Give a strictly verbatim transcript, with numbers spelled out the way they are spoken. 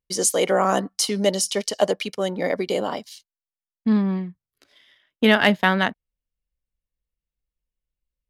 use this later on to minister to other people in your everyday life. Mm. You know, I found that